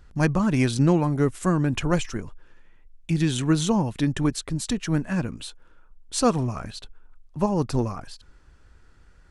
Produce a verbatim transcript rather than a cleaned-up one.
My body is no longer firm and terrestrial. It is resolved into its constituent atoms, subtilized, volatilized.